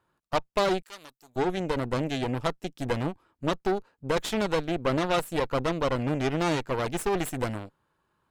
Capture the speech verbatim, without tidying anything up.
ಅಪ್ಪಾಯಿಕ ಮತ್ತು ಗೋವಿಂದನ ಬಂಗೆಯನ್ನು ಹತ್ತಿಕ್ಕಿದನು ಮತ್ತು ದಕ್ಷಿಣದಲ್ಲಿ ಬನವಾಸಿಯ ಕದಂಬರನ್ನು ನಿರ್ಣಾಯಕವಾಗಿ ಸೋಲಿಸಿದನು.